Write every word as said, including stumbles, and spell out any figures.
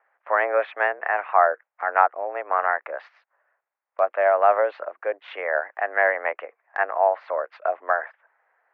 For Englishmen at heart are not only monarchists, but they are lovers of good cheer and merrymaking and all sorts of mirth.